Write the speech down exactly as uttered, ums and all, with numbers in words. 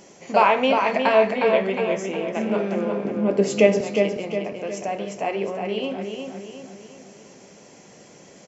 But I mean, I, mean, I agree with everything you're saying, like not to not to stress stress in like the study study only.